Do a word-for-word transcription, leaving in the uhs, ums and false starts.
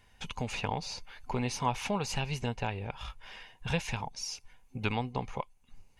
toute confiance, connaissant à fond le service d'intérieur, référence, demande d'emploi.